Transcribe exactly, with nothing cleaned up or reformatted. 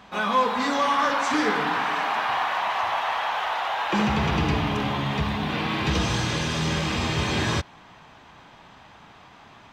I hope you are too.